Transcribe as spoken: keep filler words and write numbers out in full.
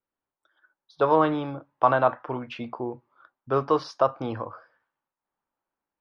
S dovolením, pane nadporučíku, byl to statný hoch.